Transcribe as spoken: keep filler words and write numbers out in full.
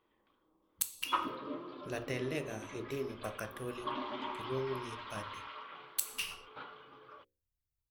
Latel lega i dini pa katoli kilwongo ni padi.